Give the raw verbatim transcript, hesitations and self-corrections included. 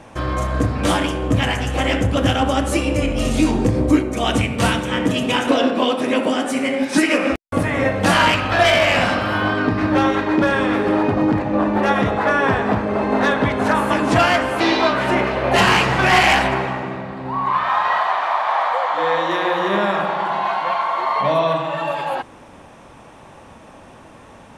머리 가랑이 가렵고 더러워지는 이유 붉어진 밤 한기가 돌고 두려워지는 지금 Nightmare Nightmare Nightmare Every time I try to see what's in Nightmare Yeah yeah yeah 와